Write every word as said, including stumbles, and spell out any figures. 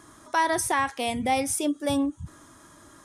para sa akin dahil simpleng